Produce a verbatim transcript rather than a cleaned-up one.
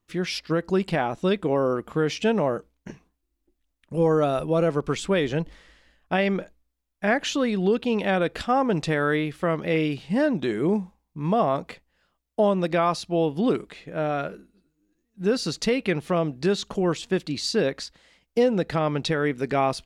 if you're strictly Catholic or Christian or or uh, whatever persuasion, I'm actually looking at a commentary from a Hindu monk on the Gospel of Luke. Uh, this is taken from Discourse fifty-six in the commentary of the Gospel